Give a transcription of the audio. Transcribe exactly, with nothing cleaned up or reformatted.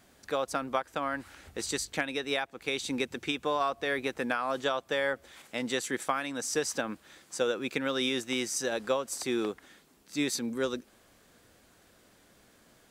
Scouts on buckthorn. It's just trying to get the application, get the people out there, get the knowledge out there, and just refining the system so that we can really use these uh, goats to do some really